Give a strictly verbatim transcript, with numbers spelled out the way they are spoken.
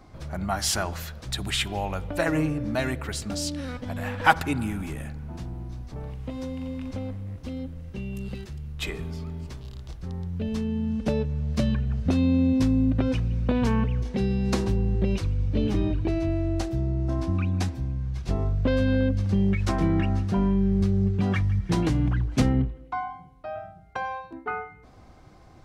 and myself to wish you all a very Merry Christmas and a Happy New Year. Cheers.